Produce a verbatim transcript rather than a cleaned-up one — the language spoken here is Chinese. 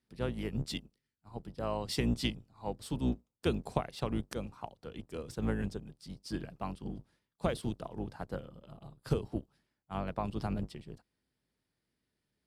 比较严谨，然后比较先进，然后速度更快、效率更好的一个身份认证的机制，来帮助快速导入他的呃客户，然后来帮助他们解决